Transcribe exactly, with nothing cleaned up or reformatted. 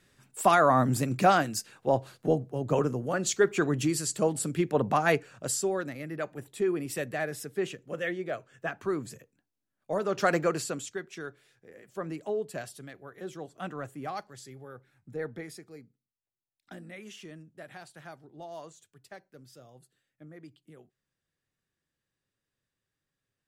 firearms and guns. Well, we'll we'll go to the one scripture where Jesus told some people to buy a sword and they ended up with two, and he said that is sufficient. Well, there you go. That proves it. Or they'll try to go to some scripture from the Old Testament where Israel's under a theocracy, where they're basically a nation that has to have laws to protect themselves, and maybe, you know,